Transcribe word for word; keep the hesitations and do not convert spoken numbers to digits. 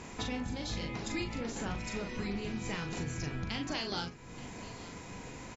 Transmission. Treat yourself to a premium sound system. Anti-lock.